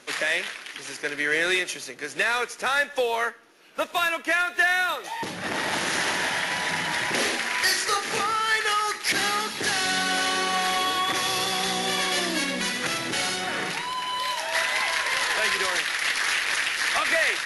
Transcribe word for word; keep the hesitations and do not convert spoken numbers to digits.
Okay? This is going to be really interesting because now it's time for the final countdown! It's the final countdown! Thank you, Dorian. Okay,